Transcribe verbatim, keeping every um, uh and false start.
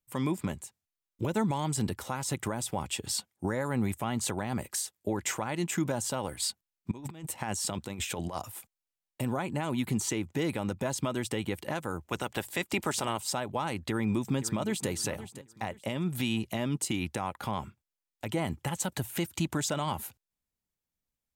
from Movement. Whether mom's into classic dress watches, rare and refined ceramics, or tried and true bestsellers, Movement has something she'll love. And right now you can save big on the best Mother's Day gift ever with up to fifty percent off site-wide during Movement's during Mother's Day sale Mother's Day at m v m t dot com. Again, that's up to fifty percent off.